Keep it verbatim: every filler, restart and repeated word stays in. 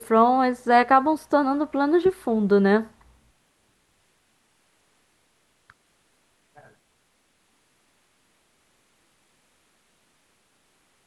From, eles acabam se tornando planos de fundo, né?